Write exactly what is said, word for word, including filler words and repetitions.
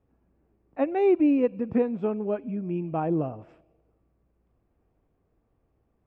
And maybe it depends on what you mean by love.